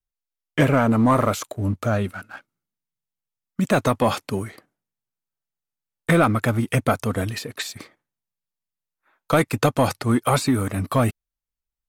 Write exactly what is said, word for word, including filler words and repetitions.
Eräänä marraskuun päivänä. Mitä tapahtui? Elämä kävi epätodelliseksi. Kaikki tapahtui asioiden kaikki.